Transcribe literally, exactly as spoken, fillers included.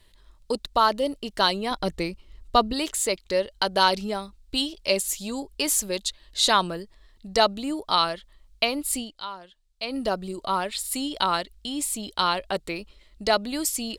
ਉਤਪਾਦਨ ਇਕਾਈਆਂ ਅਤੇ ਪਬਲਿਕ ਸੈਕਟਰ ਅਦਾਰਿਆਂ ਪੀ ਐੱਸ ਯੂ ਇਸ ਵਿੱਚ ਸ਼ਾਮਲ W R, N C R, N W R, C R E C R ਅਤੇ ਡਬਲਿਊ ਸੀ